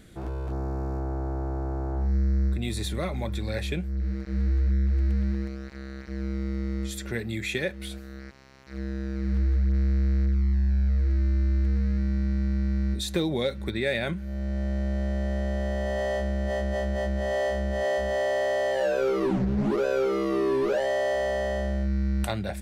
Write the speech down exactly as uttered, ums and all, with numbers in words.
You can use this without modulation, just to create new shapes. It'll still work with the A M. And F